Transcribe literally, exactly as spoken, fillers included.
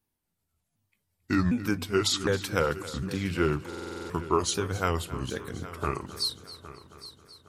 In the discotheques, D J progressive house music and trance.